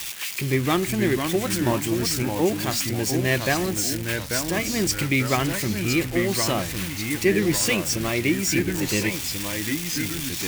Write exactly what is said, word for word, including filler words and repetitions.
can be run from the reports module listing all customers and their balance. Statements can be run from here also. Debtor receipts are made easy with the debit.